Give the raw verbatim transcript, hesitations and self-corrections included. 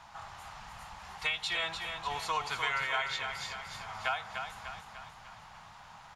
Tension, all sorts of variations. Okay?